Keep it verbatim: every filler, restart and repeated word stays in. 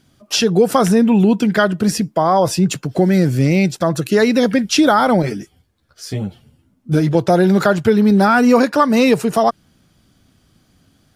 chegou fazendo luta em card principal, assim, tipo, como evento e tal, não sei o que, e aí de repente tiraram ele. Sim. E botaram ele no card preliminar e eu reclamei, eu fui falar